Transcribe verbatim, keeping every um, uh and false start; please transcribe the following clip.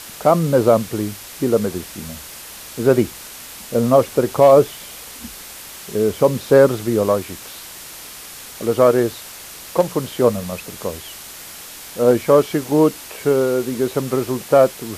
camp més ampli i la medicina. És a dir, el nostre cos eh, som sers biològics. Aleshores, com funciona el nostre cos? Això ha sigut, eh, diguéssim, resultat,